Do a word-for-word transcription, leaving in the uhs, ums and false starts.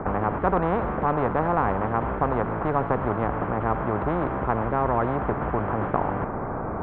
นะครับเจ้าตัวนี้ความละเอียดได้เท่าไหร่นะครับความละเอียดที่เขาเซตอยู่เนี่ยนะครับอยู่ที่หนึ่งพันเก้าร้อยยี่สิบคูณหนึ่งพันสองร้อย